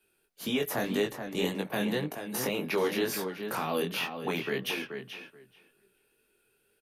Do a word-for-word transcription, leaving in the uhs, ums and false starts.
He attended the independent Saint George's College, Weybridge.